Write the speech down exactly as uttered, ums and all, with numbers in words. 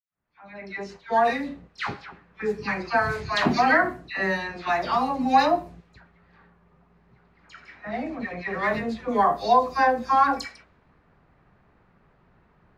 I'm going to get started with my clarified butter and my olive oil. Okay, we're going to get right into our oil clad pot.